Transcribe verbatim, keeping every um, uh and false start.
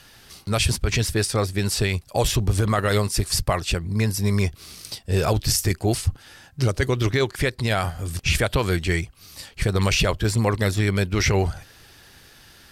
W naszym społeczeństwie jest coraz więcej osób wymagających wsparcia, między innymi autystyków. Dlatego drugiego kwietnia w Światowy Dzień Świadomości Autyzmu organizujemy dużą